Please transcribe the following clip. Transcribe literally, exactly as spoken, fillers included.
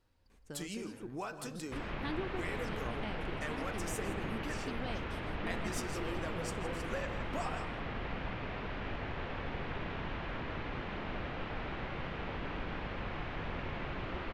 to you what to do, where to go, and what to say when you get there. And this is the way that we're supposed to live. But